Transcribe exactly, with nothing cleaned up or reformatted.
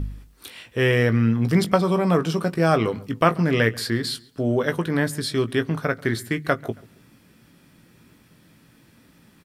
Ε, μου δίνεις πάσα τώρα να ρωτήσω κάτι άλλο. Υπάρχουν λέξεις που έχω την αίσθηση ότι έχουν χαρακτηριστεί κακό.